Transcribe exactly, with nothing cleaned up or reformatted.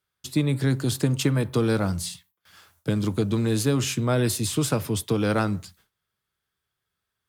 Creștinii cred că suntem cei mai toleranți. Pentru că Dumnezeu și mai ales Iisus a fost tolerant